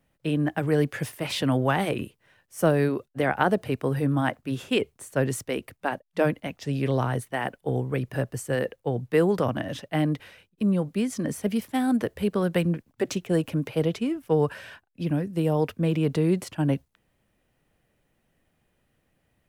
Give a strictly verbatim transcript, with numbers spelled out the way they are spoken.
in a really professional way. So there are other people who might be hit, so to speak, but don't actually utilise that or repurpose it or build on it. And in your business, have you found that people have been particularly competitive, or, you know, the old media dudes trying to